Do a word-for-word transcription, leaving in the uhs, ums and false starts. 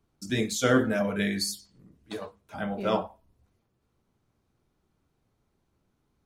is being served nowadays, you know, time will yeah. tell.